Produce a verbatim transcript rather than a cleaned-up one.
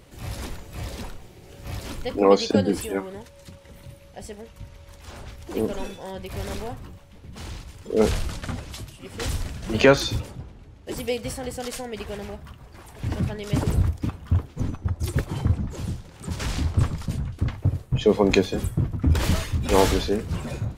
Peut-être qu'on met des codes aussi en haut, non? Ah, c'est bon. Des codes en, en, des codes en bois? Ouais. Tu les fais? Il casse. Vas-y, bah, descends, descends, descends, mais des codes en bois. Je suis en train de les mettre. Je suis en train de casser. J'ai remplacé.